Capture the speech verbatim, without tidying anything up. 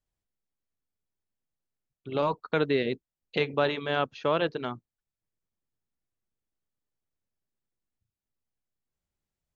Lock कर दिया। एक बारी में आप श्योर है इतना?